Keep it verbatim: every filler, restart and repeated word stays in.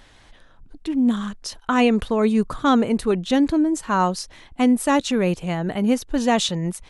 Do not, I implore you, come into a gentleman's house and saturate him and his possessions